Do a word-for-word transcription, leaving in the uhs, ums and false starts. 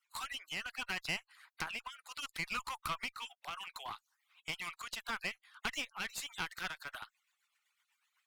ᱠᱷᱚᱱ ᱤᱧ ᱧᱮᱞ ᱟᱠᱟᱫᱟ ᱡᱮ ᱛᱟᱞᱤᱵᱟᱱ ᱠᱚᱫᱚ ᱛᱤᱨᱞᱟᱹ ᱠᱚ ᱠᱟᱹᱢᱤ ᱠᱚ ᱵᱟᱨᱚᱱ ᱠᱚᱣᱟ᱾ ᱤᱧ ᱩᱱᱠᱩ ᱪᱮᱛᱟᱱ ᱨᱮ ᱟᱹᱰᱤ ᱟᱹᱲᱤᱥᱤᱧ ᱟᱴᱠᱟᱨ ᱟᱠᱟᱫᱟ᱾